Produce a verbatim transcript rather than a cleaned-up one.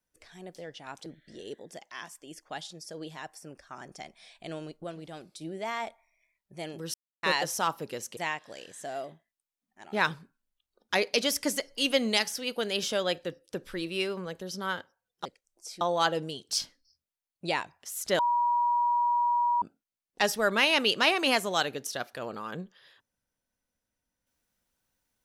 kind of their job to be able to ask these questions so we have some content. And when we when we don't do that, then we're have, esophagus. Exactly. So I don't yeah. know. I, I just because even next week when they show like the, the preview, I'm like, there's not like a lot of meat. Yeah. Still. As where Miami, Miami has a lot of good stuff going on.